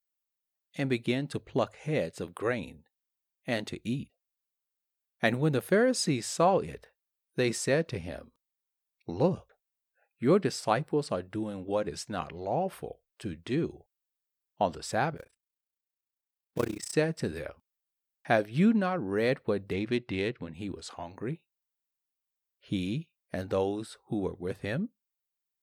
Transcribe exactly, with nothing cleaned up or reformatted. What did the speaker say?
and began to pluck heads of grain, and to eat. And when the Pharisees saw it, they said to him, Look, your disciples are doing what is not lawful to do on the Sabbath. But he said to them, Have you not read what David did when he was hungry? He and those who were with him,